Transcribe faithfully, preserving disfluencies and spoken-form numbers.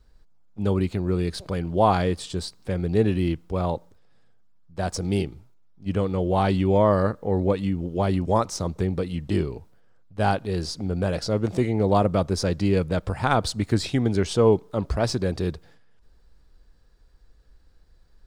Nobody can really explain why. It's just femininity. Well, that's a meme. You don't know why you are or what you why you want something, but you do. That is memetics. I've been thinking a lot about this idea of that perhaps because humans are so unprecedented,